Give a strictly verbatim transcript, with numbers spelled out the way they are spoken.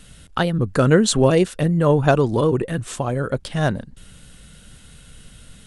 I am a gunner's wife and know how to load and fire a cannon.